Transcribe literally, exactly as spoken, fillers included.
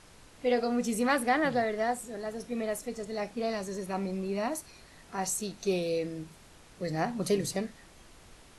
Pero con muchísimas ganas, la verdad. Son las dos primeras fechas de la gira y las dos están vendidas. Así que, pues nada, mucha ilusión.